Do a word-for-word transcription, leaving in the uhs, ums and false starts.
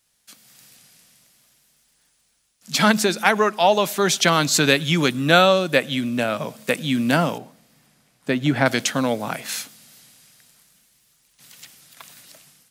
John says, I wrote all of First John so that you would know that you know, that you know that you have eternal life.